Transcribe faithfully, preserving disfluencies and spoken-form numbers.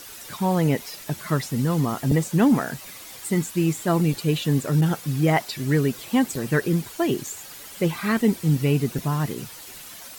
calling it a carcinoma a misnomer, since these cell mutations are not yet really cancer. They're in place. They haven't invaded the body.